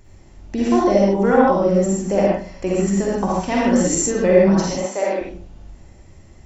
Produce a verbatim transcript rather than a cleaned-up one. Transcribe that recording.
Before that, overall awareness that the existence of cameras is still very much necessary.